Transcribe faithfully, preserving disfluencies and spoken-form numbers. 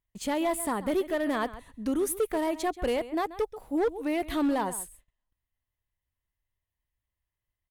तिच्या या सादरीकरणात दुरुस्ती करायच्या प्रयत्नात तू खूप वेळ थांबलास.